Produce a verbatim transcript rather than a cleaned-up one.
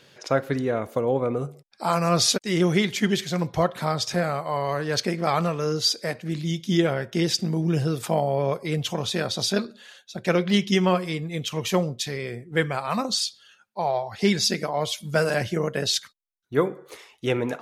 Tak fordi jeg får lov at være med. Anders, det er jo helt typisk sådan en podcast her, og jeg skal ikke være anderledes, at vi lige giver gæsten mulighed for at introducere sig selv. Så kan du ikke lige give mig en introduktion til, hvem er Anders, og helt sikkert også, hvad er HeroDesk? Jo, jamen